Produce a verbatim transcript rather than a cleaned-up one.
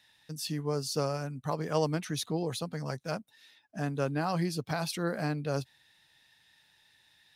since he was uh, in probably elementary school or something like that. And uh, now he's a pastor and uh,